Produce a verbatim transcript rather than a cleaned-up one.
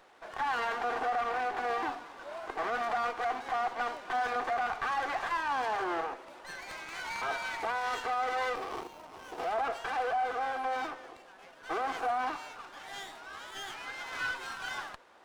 Mundur Widi gelombang keempat menentukan I I apakah seorang I I ini bisa